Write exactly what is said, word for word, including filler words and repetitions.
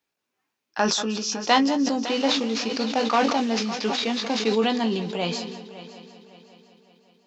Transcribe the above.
Els sol·licitants han d'omplir la sol·licitud d'acord amb les instruccions que figuren en l'imprès.